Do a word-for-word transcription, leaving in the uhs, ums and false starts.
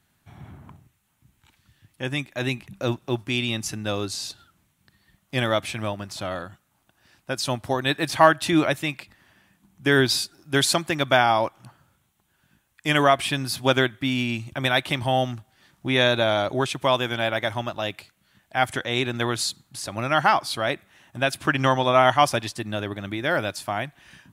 I think I think o- obedience in those interruption moments are that's so important. It, it's hard to I think there's there's something about interruptions, whether it be I mean I came home, we had uh, worship while the other night. I got home at like after eight, and there was someone in our house, right? And that's pretty normal at our house. I just didn't know they were going to be there. That's fine.